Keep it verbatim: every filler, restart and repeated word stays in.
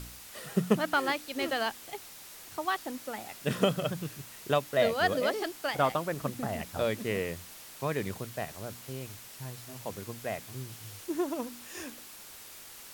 ว่าตอนแรกคิดในใจละเขาว่าฉันแปลกเราแปลกหรือว่าหรือว่าฉันแปลกเราต้องเป็นคนแปลกครับโอเคเพราะเดี๋ยวนี้คนแปลกเขาแบบเท่งใช่ใช่ขอเป็นคนแปลก